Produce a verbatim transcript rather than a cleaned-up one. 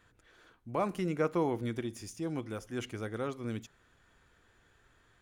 Банки не готовы внедрить систему для слежки за гражданами